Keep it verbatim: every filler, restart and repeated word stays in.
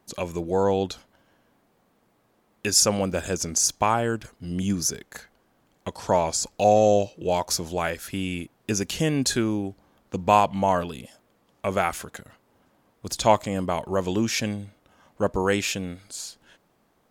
of the world is someone that has inspired music across all walks of life. He is akin to the Bob Marley of Africa, with talking about revolution, reparations,